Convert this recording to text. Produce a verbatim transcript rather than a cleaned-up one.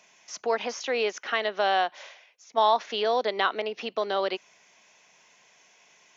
Sport history is kind of a small field and not many people know it.